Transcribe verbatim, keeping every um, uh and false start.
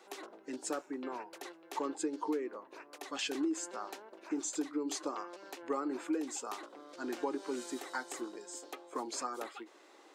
entrepreneur, content creator, fashionista, Instagram star, brand influencer, and a body positive activist from South Africa.